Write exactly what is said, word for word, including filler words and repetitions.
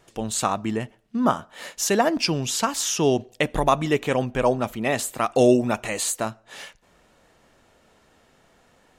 responsabile, ma se lancio un sasso è probabile che romperò una finestra o una testa.